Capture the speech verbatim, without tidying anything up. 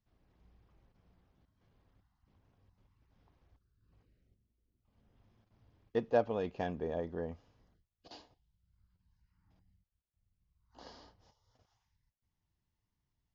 It definitely can be. I agree.